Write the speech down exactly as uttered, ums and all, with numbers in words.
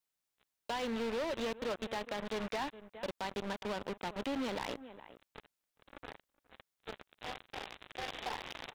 Lain dulu ia turut ditakan denda berbanding matuan utang dunia lain.